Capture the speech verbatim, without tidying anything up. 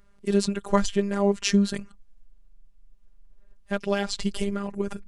It isn't a question now of choosing. At last he came out with it.